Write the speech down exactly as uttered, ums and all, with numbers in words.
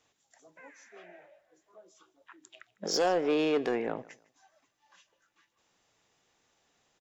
завидую